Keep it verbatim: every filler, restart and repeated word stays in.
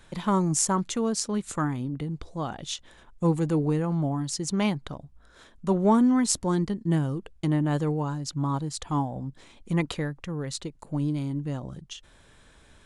It hung sumptuously framed in plush over the Widow Morris's mantel, the one resplendent note in an otherwise modest home in a characteristic Queen Anne village.